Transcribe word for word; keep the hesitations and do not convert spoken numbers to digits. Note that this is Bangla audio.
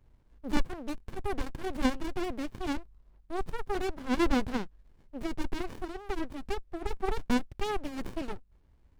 যখন বিখ্যাত ব্যথার জায়গা দিয়ে দেখলেন উঁচু করে ভারী বাধা, যেটা তার সৌন্দর্যকে পুরোপুরি আটকে দিয়েছিল।